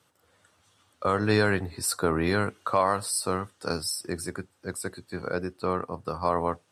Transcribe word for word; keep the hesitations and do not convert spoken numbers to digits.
Earlier in his career, Carr served as executive editor of the Harvard